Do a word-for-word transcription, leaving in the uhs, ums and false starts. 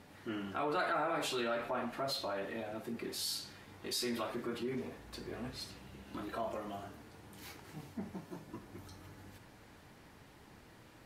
Mm. I was I'm actually like quite impressed by it. Yeah, I think it's it seems like a good unit, to be honest. And you can't put them on.